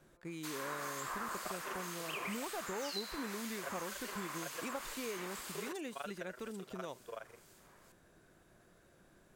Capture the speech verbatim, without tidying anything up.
И э, фильм, который я вспомнила. Но зато вы упомянули хорошую книгу. И вообще немножко двинулись в литературное кино.